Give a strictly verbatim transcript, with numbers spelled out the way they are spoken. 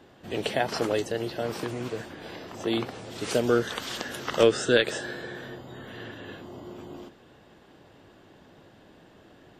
encapsulates anytime soon either. See, December oh six.